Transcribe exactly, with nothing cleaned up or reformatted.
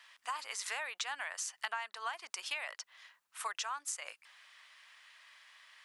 That is very generous, and I am delighted to hear it. For John's sake.